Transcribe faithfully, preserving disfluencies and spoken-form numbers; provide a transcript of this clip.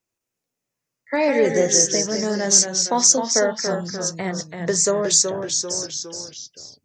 Prior to this, they were known as fossil fir cones and bezoar stones.